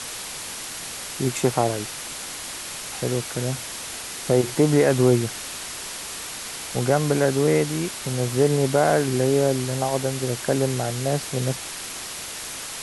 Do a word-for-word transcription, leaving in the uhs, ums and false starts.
يكشف عليا. حلو الكلام. فيكتب لي ادوية، وجنب الادوية دي ينزلني بقى اللي هي اللي انا اقعد انزل اتكلم مع الناس والناس